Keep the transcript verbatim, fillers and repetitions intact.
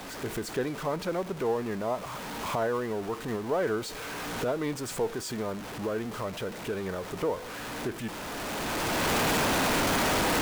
If it's getting content out the door and you're not hiring or working with writers, that means it's focusing on writing content, getting it out the door. If you